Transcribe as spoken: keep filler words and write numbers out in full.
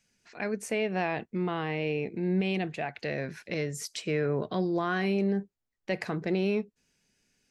I would say that my main objective is to align the company